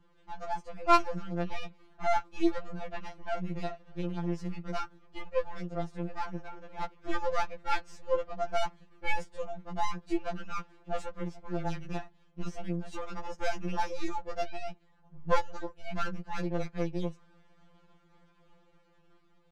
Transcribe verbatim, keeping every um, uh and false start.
ಬಂದು ಈ ಮಾನಕಾರಿಗಳ ಕೈಗೆ